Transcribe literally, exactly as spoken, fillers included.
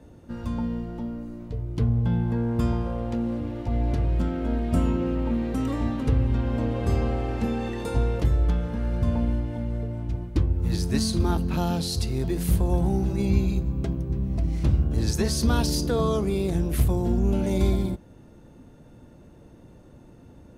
Is this my past here before me? Is this my story unfolding?